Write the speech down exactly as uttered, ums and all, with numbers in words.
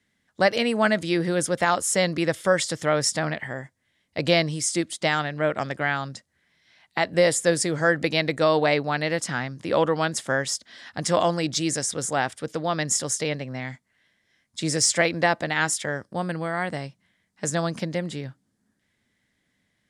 Let any one of you who is without sin be the first to throw a stone at her." Again he stooped down and wrote on the ground. At this, those who heard began to go away one at a time, the older ones first, until only Jesus was left, with the woman still standing there. Jesus straightened up and asked her, "Woman, where are they? Has no one condemned you?"